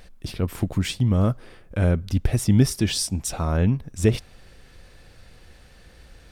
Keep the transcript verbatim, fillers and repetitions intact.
ich glaube Fukushima, äh, die pessimistischsten Zahlen, sechzig